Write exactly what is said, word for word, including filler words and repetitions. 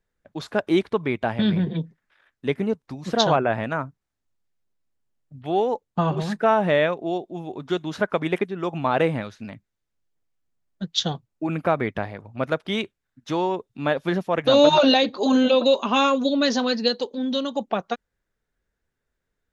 उसका एक तो बेटा है हम्म मेन। हम्म हम्म, लेकिन जो दूसरा अच्छा। वाला है ना, वो हाँ हाँ। उसका है, वो, वो जो दूसरा कबीले के जो लोग मारे हैं उसने, अच्छा। उनका बेटा है वो। मतलब कि जो, मैं फिर फॉर एग्जांपल मैं, तो लाइक उन लोगों, हाँ वो मैं समझ गया, तो उन दोनों को पता